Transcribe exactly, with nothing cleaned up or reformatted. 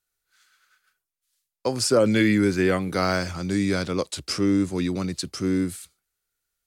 Obviously, I knew you as a young guy. I knew you had a lot to prove or you wanted to prove.